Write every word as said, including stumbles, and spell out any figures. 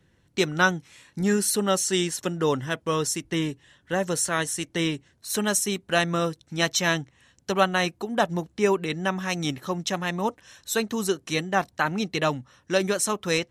Tiềm năng như Sonasi Vân Đồn Hyper City, Riverside City, Sonasi Primer Nha Trang. Tập đoàn này cũng đặt mục tiêu đến năm hai nghìn không trăm hai mươi mốt, doanh thu dự kiến đạt tám nghìn tỷ đồng, lợi nhuận sau thuế